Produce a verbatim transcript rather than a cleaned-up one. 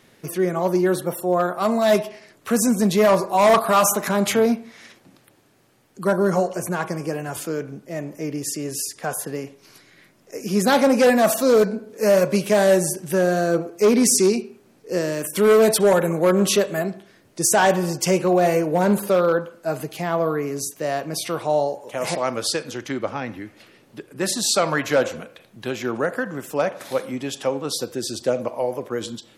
three and all the years before, unlike prisons and jails all across the country, Gregory Holt is not going to get enough food in A D C's custody. He's not going to get enough food uh, because the A D C, uh, through its warden, Warden Shipman, decided to take away one-third of the calories that Mister Holt... Counsel, I'm a sentence or two behind you. This is summary judgment. Does your record reflect what you just told us, that this is done by all the prisons